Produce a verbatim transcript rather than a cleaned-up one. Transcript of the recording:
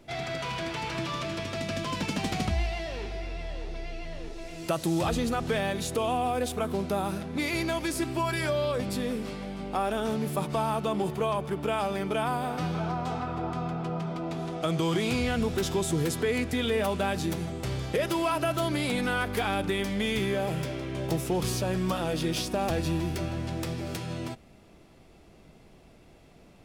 Tatuagens na pele, histórias pra contar. E não vi se por noite. Arame farpado, amor próprio pra lembrar. Andorinha no pescoço, respeito e lealdade. Eduarda domina a academia com força e majestade.